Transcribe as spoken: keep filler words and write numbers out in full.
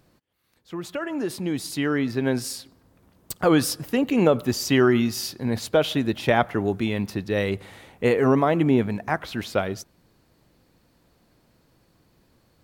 So we're starting this new series, and as I was thinking of the series, and especially the chapter we'll be in today, it reminded me of an exercise.